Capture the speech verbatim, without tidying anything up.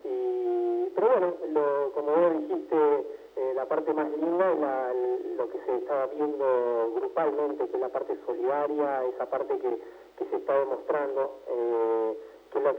Y, pero bueno, lo, como vos dijiste, eh, la parte más linda es la, lo que se está viendo grupalmente, que es la parte solidaria, esa parte que, que se está demostrando, eh, que es lo